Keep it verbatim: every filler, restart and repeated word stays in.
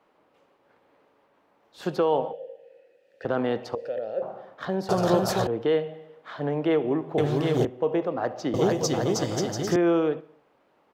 수저, 그 다음에 젓가락 한 손으로 바르게 하는 게 옳고 그게 예법에도 맞지. 맞지. 맞지. 그